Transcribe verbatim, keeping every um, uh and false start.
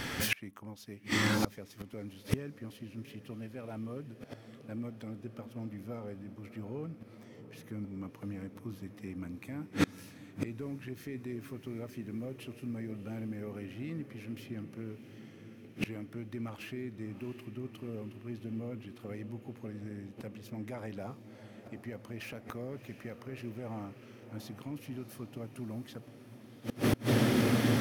J'ai commencé à faire ces photos industrielles, puis ensuite je me suis tourné vers la mode, la mode dans le département du Var et des Bouches-du-Rhône, puisque ma première épouse était mannequin. Et donc j'ai fait des photographies de mode, surtout de maillots de bain de mes origines, et puis je me suis un peu, j'ai un peu démarché des, d'autres, d'autres entreprises de mode. J'ai travaillé beaucoup pour les établissements Garella, et puis après Chacoc, et puis après j'ai ouvert un, un grand studio de photo à Toulon qui s'appelle